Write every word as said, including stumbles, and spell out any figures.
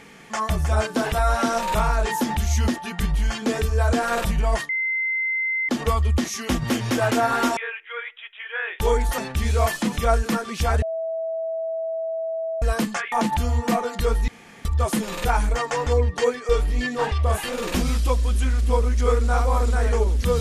Zelzelen garisi düşürdü bütün ellere. Tirak buradı düşür dillere. Yer göy titirey. Oysa tiraklı gelmemiş her Aktınların gözü noktası. Kahraman ol koy özlü noktası. Tır topu tır toru gör ne var ne yok.